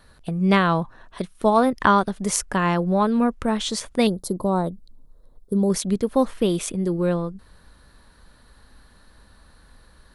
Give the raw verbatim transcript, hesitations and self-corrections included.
and now had fallen out of the sky one more precious thing to guard, the most beautiful face in the world.